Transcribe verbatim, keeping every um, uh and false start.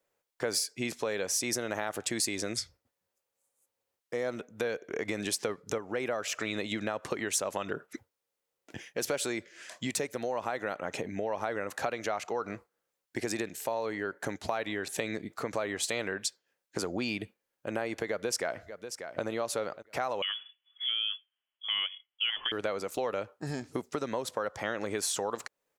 because he's played a season and a half or two seasons. And the again, just the, the radar screen that you've now put yourself under. Especially, you take the moral high ground, okay, moral high ground of cutting Josh Gordon because he didn't follow your, comply to your thing, comply to your standards because of weed. And now you pick up this guy, pick up this guy. And then you also have Callaway, that was at Florida, mm-hmm. who for the most part, apparently has sort of